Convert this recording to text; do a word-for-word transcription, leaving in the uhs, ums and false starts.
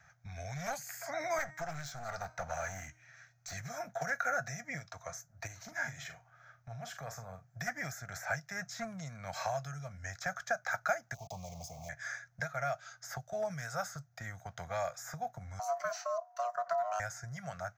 ものすごいプロフェッショナルだった場合、自分これからデビューとかできないでしょ。もしくはそのデビューする最低賃金のハードルがめちゃくちゃ高いってことになりますよね。だからそこを目指すっていうことがすごく難しいっていうことが目安にもなっ